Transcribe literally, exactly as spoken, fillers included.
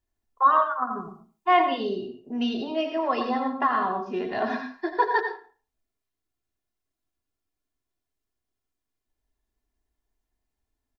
哦，那你你应该跟我一样大，我觉得。